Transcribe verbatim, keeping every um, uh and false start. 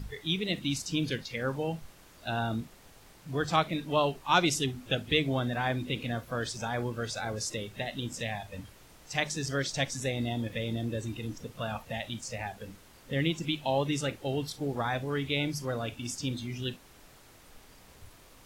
even if these teams are terrible, um, we're talking, well, obviously the big one that I'm thinking of first is Iowa versus Iowa State. That needs to happen. Texas versus Texas A and M. If A and M doesn't get into the playoff, that needs to happen. There need to be all these like old school rivalry games where like these teams usually